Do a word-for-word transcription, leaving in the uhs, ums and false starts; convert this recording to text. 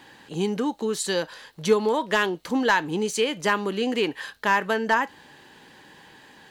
Hindu kus jomo gang thumla minise jammuling rin karbanda